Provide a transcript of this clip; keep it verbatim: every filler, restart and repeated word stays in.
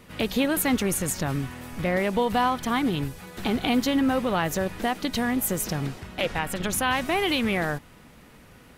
a keyless entry system, variable valve timing, an engine immobilizer theft deterrent system, a passenger side vanity mirror,